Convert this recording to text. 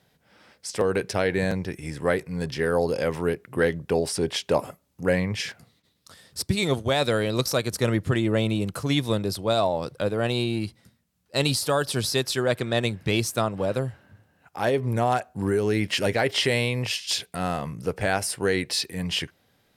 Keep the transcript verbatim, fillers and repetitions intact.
Started at tight end. He's right in the Gerald Everett, Greg Dulcich range. Speaking of weather, it looks like it's going to be pretty rainy in Cleveland as well. Are there any any starts or sits you're recommending based on weather? I have not really, like I changed um, the pass rate in Chicago